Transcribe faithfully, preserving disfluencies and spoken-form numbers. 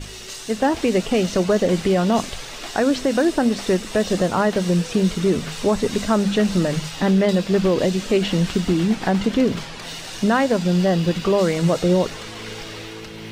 If that be the case, or whether it be or not, I wish they both understood better than either of them seem to do, what it becomes gentlemen and men of liberal education to be and to do. Neither of them then would glory in what they ought